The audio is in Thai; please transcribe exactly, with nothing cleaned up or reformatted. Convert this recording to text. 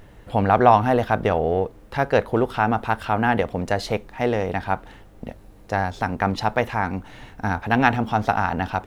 ผมรับรองให้เลยครับเดี๋ยวถ้าเกิดคุณลูกค้ามาพักคราวหน้าเดี๋ยวผมจะเช็คให้เลยนะครับจะสั่งกำชับไปทางพนักงานทำความสะอาดนะครับ